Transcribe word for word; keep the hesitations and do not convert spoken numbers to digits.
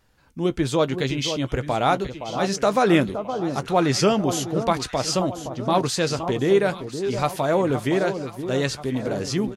no episódio que a gente tinha preparado, mas está valendo. Atualizamos com participação de Mauro César Pereira e Rafael Oliveira, da E S P N Brasil,